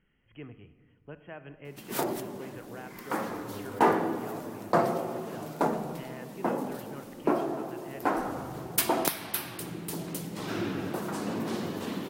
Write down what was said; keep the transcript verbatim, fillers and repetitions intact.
It's gimmicky. Let's have an edge to edge display that wraps up and you know there's notifications on that edge.